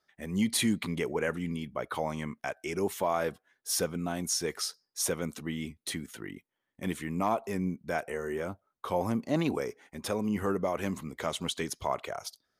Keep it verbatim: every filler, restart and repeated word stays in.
And you too can get whatever you need by calling him at eight oh five, seven nine six, seven three two three. And if you're not in that area, call him anyway and tell him you heard about him from the Customer States podcast.